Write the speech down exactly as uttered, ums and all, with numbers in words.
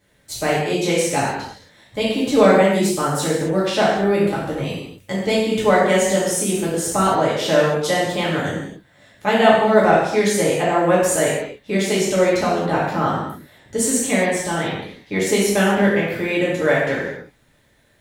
by A J Scott. Thank you to our venue sponsor, the Workshop Brewing Company. And thank you to our guest M C for the Spotlight Show, Jen Cameron. Find out more about Hearsay at our website, hearsay storytelling dot com. This is Karen Stein, Hearsay's founder and creative director.